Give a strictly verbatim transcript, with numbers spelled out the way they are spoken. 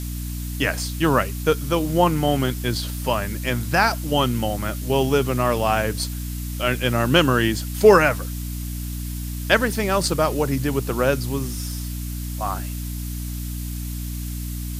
Yes, you're right. The the one moment is fun, and that one moment will live in our lives, in our memories, forever. Everything else about what he did with the Reds was fine.